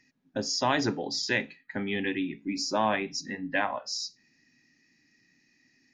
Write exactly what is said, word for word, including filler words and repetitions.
A sizable Sikh community resides in Dallas.